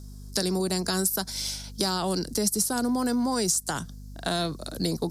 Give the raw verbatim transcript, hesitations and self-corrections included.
muiden kanssa ja on tietysti saanut monenmoista äh, niin kuin